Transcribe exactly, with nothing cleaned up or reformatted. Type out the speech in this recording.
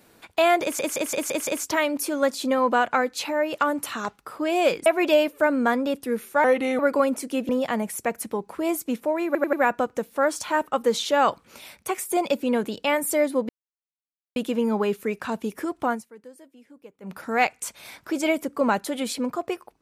And it's it's it's it's it's it's time to let you know about our cherry on top quiz. Every day from Monday through Friday, we're going to give you an unexpected quiz before we wrap up the first half of the show. Text in if you know the answers. We'll be giving away free coffee coupons for those of you who get them correct. 퀴즈를 듣고 맞춰주시면 커피